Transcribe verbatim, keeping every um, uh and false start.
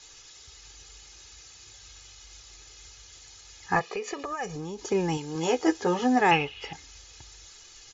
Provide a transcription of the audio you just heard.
А ты соблазнительный, мне это тоже нравится.